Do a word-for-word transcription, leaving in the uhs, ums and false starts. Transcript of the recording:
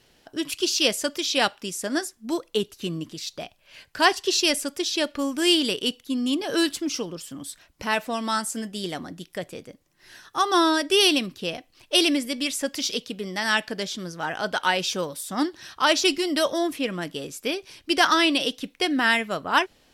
üç kişiye satış yaptıysanız bu etkinlik işte. Kaç kişiye satış yapıldığı ile etkinliğini ölçmüş olursunuz. Performansını değil ama dikkat edin. Ama diyelim ki elimizde bir satış ekibinden arkadaşımız var, adı Ayşe olsun. Ayşe günde on firma gezdi. Bir de aynı ekipte Merve var.